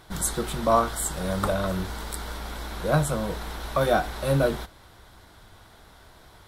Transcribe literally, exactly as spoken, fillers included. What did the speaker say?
description box, and um, yeah, so, oh yeah, and I